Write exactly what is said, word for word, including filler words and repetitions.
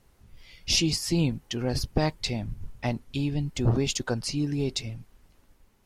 She seemed to respect him, and even to wish to conciliate him.